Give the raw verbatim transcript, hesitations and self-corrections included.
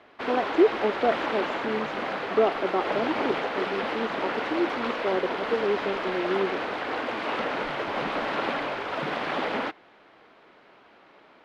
Collective efforts have since brought about benefits and increased opportunities for the population in the region.